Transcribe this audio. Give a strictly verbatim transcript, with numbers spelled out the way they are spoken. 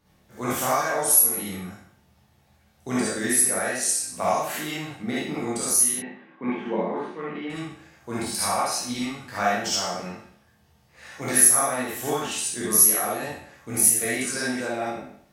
und fahre aus von ihm. Und der böse Geist warf ihn mitten unter sie und fuhr aus von ihm und tat ihm keinen Schaden. Und es kam eine Furcht über sie alle, und sie redeten miteinander,